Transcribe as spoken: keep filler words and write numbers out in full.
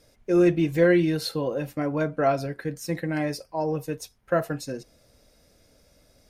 It would be very useful if my web browser could synchronize all of its preferences.